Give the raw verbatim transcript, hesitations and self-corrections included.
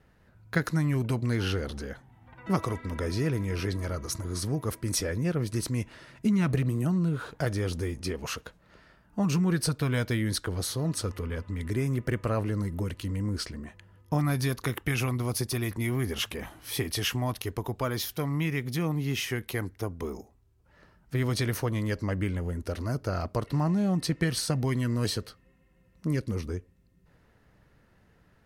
как на неудобной жерди. Вокруг много зелени, жизнерадостных звуков, пенсионеров с детьми и необремененных одеждой девушек. Он жмурится то ли от июньского солнца, то ли от мигрени, приправленной горькими мыслями. Он одет как пижон двадцатилетней выдержки. Все эти шмотки покупались в том мире, где он еще кем-то был. В его телефоне нет мобильного интернета, а портмоне он теперь с собой не носит. Нет нужды.